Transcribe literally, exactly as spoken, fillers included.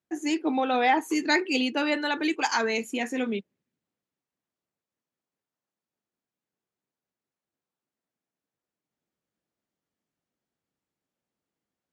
Así como lo ve así tranquilito viendo la película, a ver si hace lo mismo.